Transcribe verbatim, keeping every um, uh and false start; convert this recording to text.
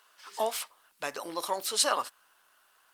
of bij de ondergrondse zelf.